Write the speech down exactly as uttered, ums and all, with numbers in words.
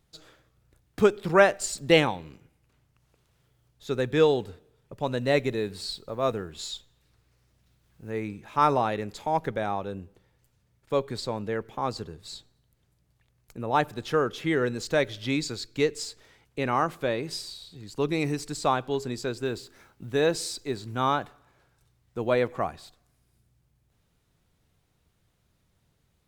put threats down. So they build upon the negatives of others. They highlight and talk about and focus on their positives. In the life of the church here in this text, Jesus gets in our face. He's looking at his disciples and he says this, this is not the way of Christ.